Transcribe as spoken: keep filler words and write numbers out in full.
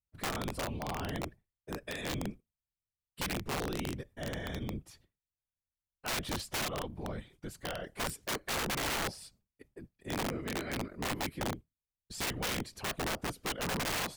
guns online and, and getting bullied, and I just thought, oh boy, this guy, because everybody else in the movie, and maybe we can segue into talking about this, but everybody else